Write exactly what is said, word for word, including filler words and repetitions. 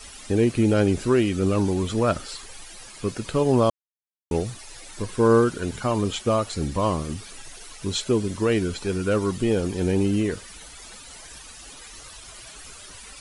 In eighteen ninety-three, the number was less, but the total nominal, preferred and common stocks and bonds was still the greatest it had ever been in any year.